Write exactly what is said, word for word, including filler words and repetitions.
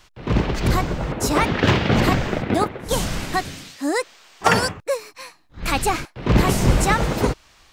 핫, 잣, 핫, 높게, 핫, 훗, 욱. 가자. 핫, 점프.